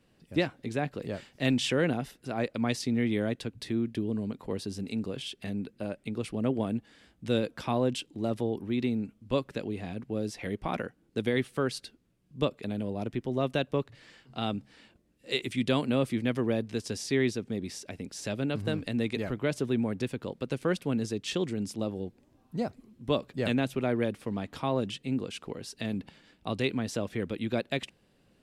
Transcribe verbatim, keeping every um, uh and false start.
Yes. Yeah, exactly. Yeah. And sure enough, I, my senior year, I took two dual enrollment courses in English and uh, English one oh one. The college level reading book that we had was Harry Potter, the very first book. And I know a lot of people love that book. Um, if you don't know, if you've never read, that's a series of maybe, I think, seven of mm-hmm. them, and they get yeah. progressively more difficult. But the first one is a children's level yeah. book. Yeah. And that's what I read for my college English course. And I'll date myself here, but you got extra